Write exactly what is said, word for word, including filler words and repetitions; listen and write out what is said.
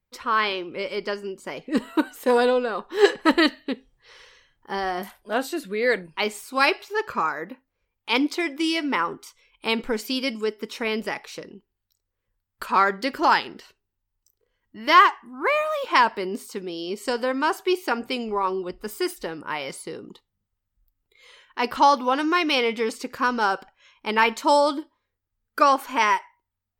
time. It, it doesn't say. So I don't know. uh, That's just weird. I swiped the card, entered the amount, and proceeded with the transaction. Card declined. That rarely happens to me, so there must be something wrong with the system, I assumed. I called one of my managers to come up, and I told Golf Hat